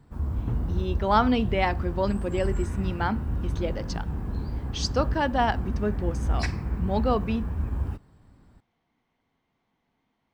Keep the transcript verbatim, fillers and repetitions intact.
I glavna ideja koju volim podijeliti s njima je sljedeća. Što kada bi tvoj posao mogao biti